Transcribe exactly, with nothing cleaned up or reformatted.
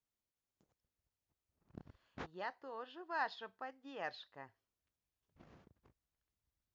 я тоже ваша поддержка